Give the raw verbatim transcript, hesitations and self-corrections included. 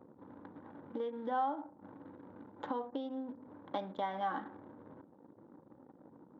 Lindell Tobin and Janna